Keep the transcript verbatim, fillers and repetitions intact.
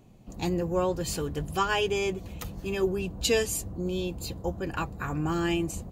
and the world is so divided. You know, we just need to open up our minds